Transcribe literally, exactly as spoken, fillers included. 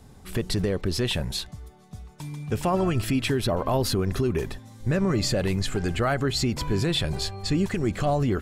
fit to their positions. The following features are also included: memory settings for the driver's seat's positions, so you can recall your